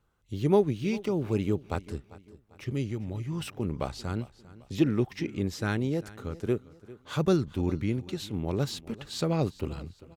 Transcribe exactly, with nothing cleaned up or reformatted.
یمو ییتیو ؤرۍیو پتہٕ چھ مےٚ یہ مویوٗس کن باسان ز لکھ چھ انسانیت خٲطرٕ ہبل دوربین کس مۄلس پیٹھ سوال تلان۔